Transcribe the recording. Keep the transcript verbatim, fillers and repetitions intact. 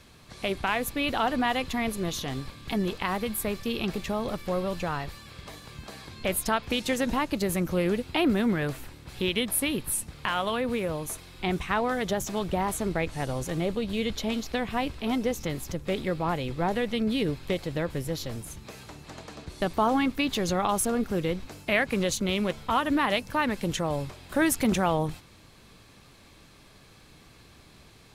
a five-speed automatic transmission, and the added safety and control of four-wheel drive. Its top features and packages include a moonroof, heated seats, alloy wheels, and power-adjustable gas and brake pedals enable you to change their height and distance to fit your body rather than you fit to their positions. The following features are also included: air conditioning with automatic climate control, cruise control,